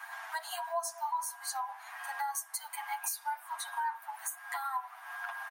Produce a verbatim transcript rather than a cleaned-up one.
When he was in the hospital, the nurse took an X-ray photograph of his gum.